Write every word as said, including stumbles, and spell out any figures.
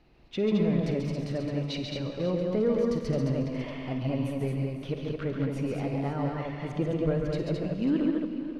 During her attempts to terminate, she failed to terminate, and hence then kept the pregnancy, and now has given birth to a beautiful